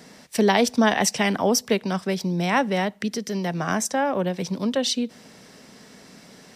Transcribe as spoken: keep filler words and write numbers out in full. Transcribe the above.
Vielleicht mal als kleinen Ausblick noch, welchen Mehrwert bietet denn der Master oder welchen Unterschied